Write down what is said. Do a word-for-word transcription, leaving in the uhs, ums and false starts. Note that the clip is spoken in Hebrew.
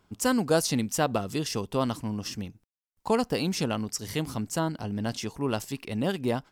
חמצן הוא גז שנמצא באוויר שאותו אנחנו נושמים. כל התאים שלנו צריכים חמצן על מנת שיוכלו להפיק אנרגיה